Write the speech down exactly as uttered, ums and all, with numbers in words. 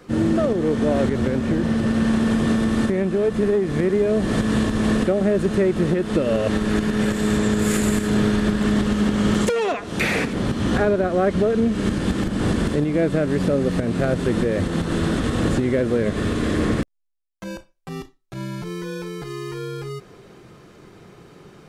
Hello, little vlog adventure. If you enjoyed today's video, don't hesitate to hit the fuck out of that like button, and you guys have yourselves a fantastic day. See you guys later.